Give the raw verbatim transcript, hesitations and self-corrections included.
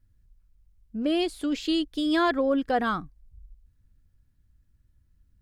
में सुशी कि'यां रोल करां